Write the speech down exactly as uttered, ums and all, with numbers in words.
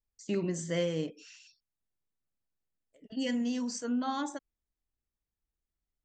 filmes, é, Liam Neeson, nossa,